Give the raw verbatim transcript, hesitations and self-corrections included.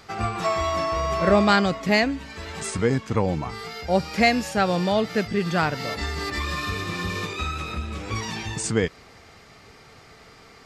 Romano Tem. Svet Roma. O tem stavo molte prigiardo. Svet.